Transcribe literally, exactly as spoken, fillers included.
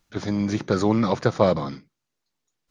Befinden sich Personen auf der Fahrbahn?